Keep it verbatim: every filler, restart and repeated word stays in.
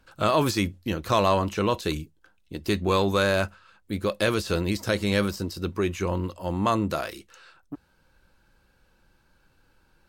Uh, obviously, you know, Carlo Ancelotti you know, did well there. We've got Everton. He's taking Everton to the bridge on, on Monday.